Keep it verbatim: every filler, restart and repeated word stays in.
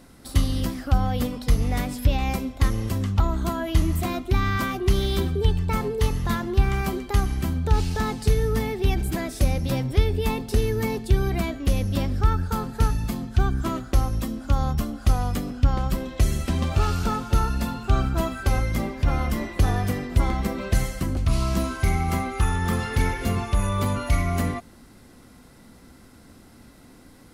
Choinki na święta, o choince dla nich nikt tam nie pamiętał. Popatrzyły więc na siebie, wywiedziły dziurę w niebie. Ho, ho, ho, ho, ho, ho, ho, ho, ho. Ho, ho, ho, ho, ho, ho, ho, ho, ho.